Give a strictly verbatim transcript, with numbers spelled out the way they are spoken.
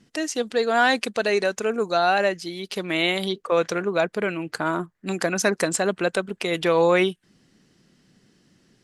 Siempre digo, ay, que para ir a otro lugar allí, que México, otro lugar, pero nunca, nunca nos alcanza la plata porque yo voy